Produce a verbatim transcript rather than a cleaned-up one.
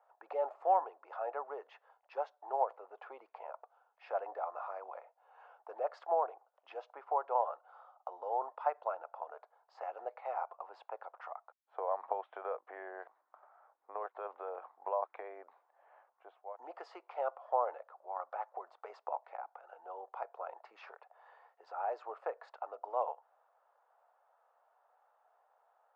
began forming behind a ridge just north of the treaty camp, shutting down the highway. The next morning, just before dawn, a lone pipeline opponent sat in the cab of his pickup truck. So I'm posted up here north of the blockade, just watching. Mikasi Camp Hornik wore a backwards baseball cap and a No Pipeline t-shirt. His eyes were fixed on the glow.